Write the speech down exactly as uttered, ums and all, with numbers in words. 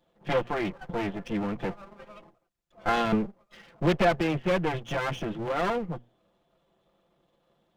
feel free, please, if you want to. Um, with that being said, there's Josh as well.